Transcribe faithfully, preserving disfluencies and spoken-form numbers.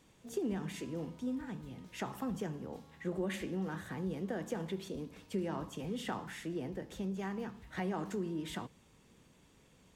尽量使用低钠盐，少放酱油。如果使用了含盐的酱制品，就要减少食盐的添加量，还要注意少